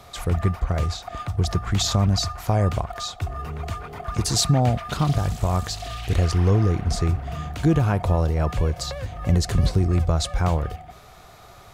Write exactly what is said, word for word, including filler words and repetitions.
for a good price was the PreSonus Firebox. It's a small, compact box that has low latency, good high-quality outputs, and is completely bus-powered.